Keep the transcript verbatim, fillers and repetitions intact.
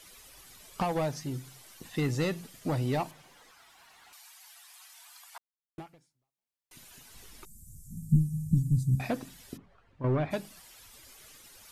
قواسي في زد وهي واحد وواحد